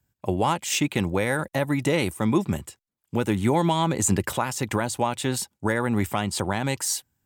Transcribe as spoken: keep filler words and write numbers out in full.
A watch she can wear every day from Movement. Whether your mom is into classic dress watches, rare and refined ceramics,